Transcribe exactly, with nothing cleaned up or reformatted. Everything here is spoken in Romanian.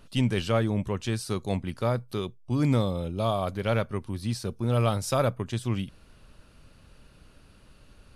timp deja e un proces complicat până la aderarea propriu-zisă, până la lansarea procesului